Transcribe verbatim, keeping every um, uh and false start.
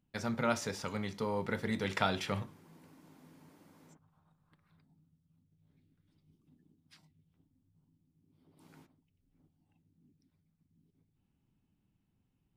È sempre la stessa, quindi il tuo preferito è il calcio.